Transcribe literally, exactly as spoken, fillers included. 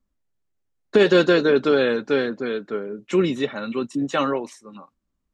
对对对对对对对对，猪里脊还能做京酱肉丝呢。